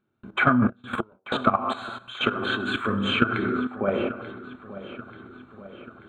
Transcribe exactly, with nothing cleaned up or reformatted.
terminus stops services from Circular Quay.